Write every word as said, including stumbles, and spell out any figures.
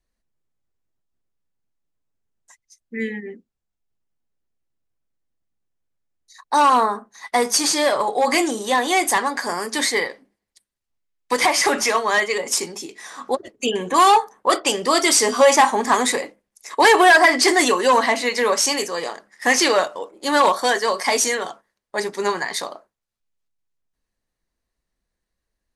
嗯。嗯，呃，其实我我跟你一样，因为咱们可能就是不太受折磨的这个群体，我顶多我顶多就是喝一下红糖水，我也不知道它是真的有用还是这种心理作用，可能是我我因为我喝了之后开心了，我就不那么难受了。